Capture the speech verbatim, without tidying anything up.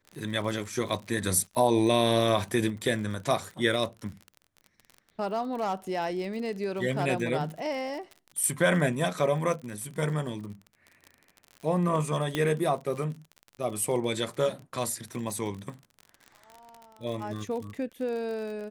Dedim yapacak bir şey yok, atlayacağız. Allah dedim kendime, tak yere attım. Kara Murat ya, yemin ediyorum Yemin Kara ederim. Murat. E Süpermen ya, Kara Murat ne? Süpermen oldum. Ondan sonra yere bir atladım. Tabii sol bacakta kas yırtılması oldu. Aa, Ondan sonra çok kötü.